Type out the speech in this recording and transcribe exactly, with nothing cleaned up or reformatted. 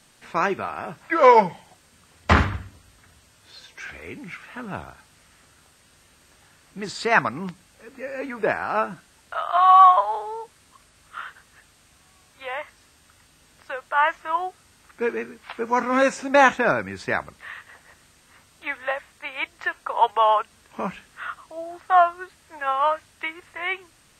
Fiver? Oh! Strange fella. Miss Salmon, are you there? Oh! Yes, Sir Basil. But, but, but what on earth's the matter, Miss Salmon? You left the intercom on. What? All those nasty things.